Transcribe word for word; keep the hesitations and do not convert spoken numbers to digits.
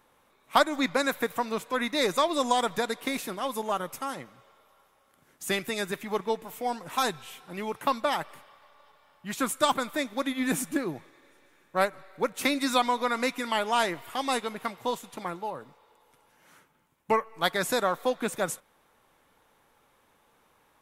How did we benefit from those thirty days? That was a lot of dedication. That was a lot of time. Same thing as if you would go perform Hajj and you would come back. You should stop and think, what did you just do? Right? What changes am I going to make in my life? How am I going to become closer to my Lord? But like I said, our focus got